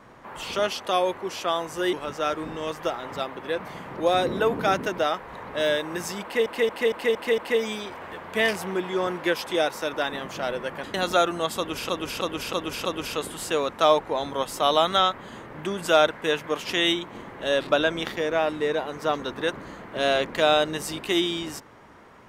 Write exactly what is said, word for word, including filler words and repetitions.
شش تاوەکو شانزەی دوو هەزار و نۆزدە ئەنجام بدرێت و لەو کاتەدا نزیکەی پێنج ملیۆن گەشتیار سەردانی ئەم شارە دەکەن. هەزار و نۆسەد و شەست و سێەوە تاوەکو ئەمڕۆ ساڵانە دووجار پێشبڕکێی بەلەمی خێرا لێرە ئەنجام دەدرێت کە نزیکەی